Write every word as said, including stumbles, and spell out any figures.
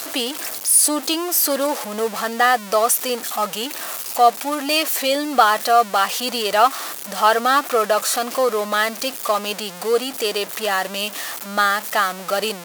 Shooting सुरु हुनुभन्दा दस दिन अघि कपुरले फिल्मबाट बाहिरिएर धर्मा प्रोडक्सनको रोमान्टिक कमेडी गोरी तेरे प्यार में मा काम गरिन्।